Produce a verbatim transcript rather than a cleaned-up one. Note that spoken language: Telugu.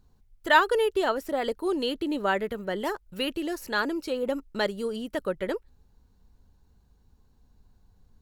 త్రాగునీటి అవసరాలకు నీటిని వాడటం వల్ల వీటిలో స్నానం చేయడం మరియు ఈత కొట్టడం